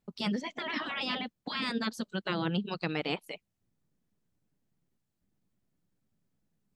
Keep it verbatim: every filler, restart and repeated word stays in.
Ok, entonces tal vez ahora ya le puedan dar su protagonismo que merece.